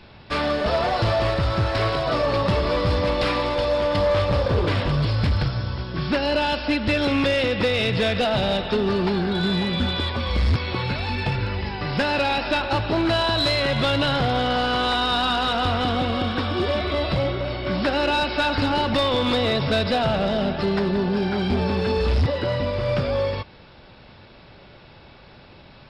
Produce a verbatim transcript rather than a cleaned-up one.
जरा सी दिल में दे जगह तू, जरा सा अपना ले बना, जरा सा ख्वाबों में सजा तू।